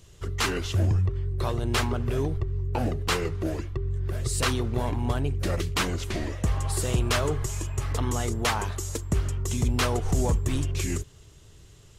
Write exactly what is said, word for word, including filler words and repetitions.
But guess what? Calling on my dude, I'm a bad boy. Say you want money, gotta dance for it. Say no, I'm like why? Do you know who I be? Kid.